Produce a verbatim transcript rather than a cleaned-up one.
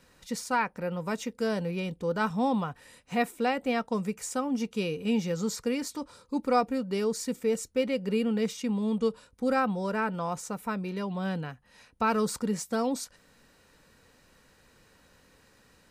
sacra no Vaticano e em toda Roma refletem a convicção de que, em Jesus Cristo, o próprio Deus se fez peregrino neste mundo por amor à nossa família humana. Para os cristãos,